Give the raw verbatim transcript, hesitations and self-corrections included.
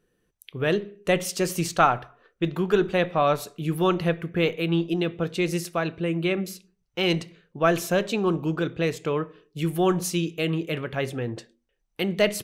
Well, that's just the start. With Google Play Pass, you won't have to pay any in-app purchases while playing games, and while searching on Google Play Store, you won't see any advertisement. And that's